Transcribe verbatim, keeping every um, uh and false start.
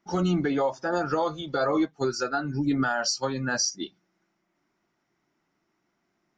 کنیم به یافتن راهی برای پل زدن روی مرزهای نسلی.